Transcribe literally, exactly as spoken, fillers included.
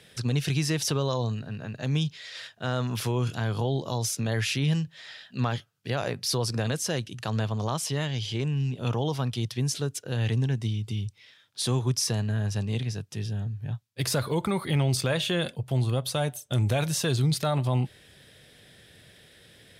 Als ik me niet vergis, heeft ze wel al een, een, een Emmy um, voor haar rol als Mare Sheehan. Maar ja, zoals ik daarnet zei, ik, ik kan mij van de laatste jaren geen rollen van Kate Winslet uh, herinneren die... die zo goed zijn, uh, zijn neergezet. Dus, uh, ja. Ik zag ook nog in ons lijstje op onze website een derde seizoen staan van